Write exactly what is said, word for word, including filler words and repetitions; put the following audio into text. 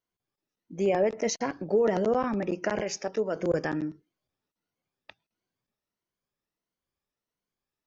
Diabetesa gora doa Amerikar Estatu Batuetan.